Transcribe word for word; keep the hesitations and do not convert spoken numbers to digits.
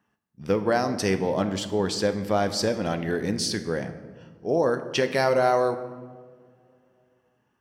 The Roundtable underscore seven five seven on your Instagram, or check out our